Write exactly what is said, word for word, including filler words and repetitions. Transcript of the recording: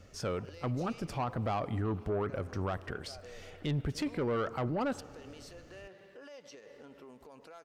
So I want to talk about your board of directors. In particular, I want to